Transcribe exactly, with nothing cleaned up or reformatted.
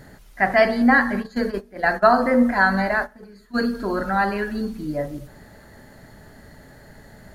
Catarina ricevette la Golden Camera per il suo ritorno alle Olimpiadi.